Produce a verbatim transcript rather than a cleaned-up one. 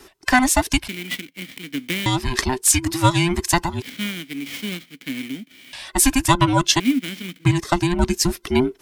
כאן אספתי כלים של איך לדבר ואיך להציג דברים וקצת עריכה וניסוח וכאלו. עשיתי את זה במאות שנים, ואז במקביל התחלתי ללמוד עיצוב פנים.